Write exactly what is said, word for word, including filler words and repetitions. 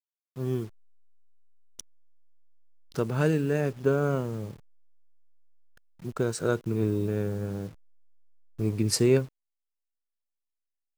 مم. طب هل اللاعب ده ممكن أسألك من ال- من الجنسية؟